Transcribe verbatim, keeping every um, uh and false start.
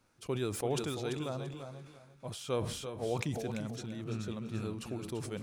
Jeg tror, de havde forestillet sig et eller andet, og så overgik det nærmest alligevel, selvom de havde utrolig stor forventning.